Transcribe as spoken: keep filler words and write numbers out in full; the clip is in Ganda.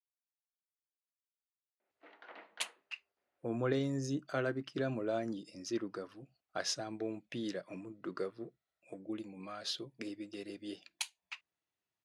Omulenzi alabikira mu langi enzirugavu asamba omupiira omuddugavu oguli mu maaso g'ebigere bye.